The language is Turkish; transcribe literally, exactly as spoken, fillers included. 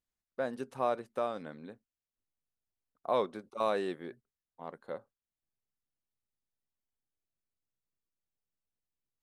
Bence tarih daha önemli. Audi daha iyi bir marka.